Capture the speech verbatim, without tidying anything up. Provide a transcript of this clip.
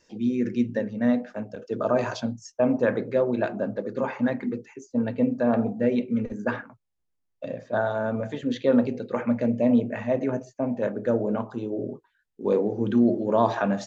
كبير جدا هناك، فانت بتبقى رايح عشان تستمتع بالجو، لا ده انت بتروح هناك بتحس انك انت متضايق من الزحمه. فما فيش مشكله انك انت تروح مكان تاني يبقى هادي وهتستمتع بجو نقي وهدوء وراحه نفسيه.